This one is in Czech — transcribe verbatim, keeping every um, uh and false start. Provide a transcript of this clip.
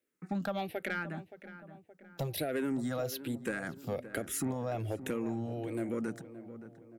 Japonka mám fakt ráda. Tam třeba v jednom díle spíte v kapsulovém hotelu nebo jdete,